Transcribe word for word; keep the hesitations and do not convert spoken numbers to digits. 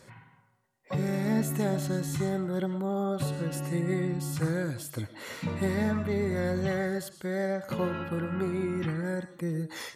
Estás haciendo hermoso este desastre. Envidia al espejo por mirarte.